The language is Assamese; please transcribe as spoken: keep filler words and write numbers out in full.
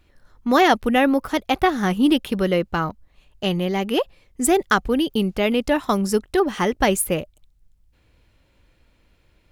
মই আপোনাৰ মুখত এটা হাঁহি দেখিবলৈ পাওঁ। এনে লাগে যেন আপুনি ইণ্টাৰনেটৰ সংযোগটো ভাল পাইছে।